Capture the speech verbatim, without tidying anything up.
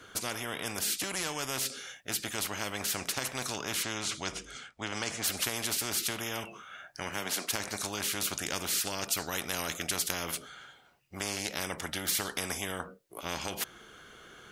He's not here in the studio with us is because we're having some technical issues with, we've been making some changes to the studio, and we're having some technical issues with the other slots, so right now I can just have me and a producer in here. Uh, hope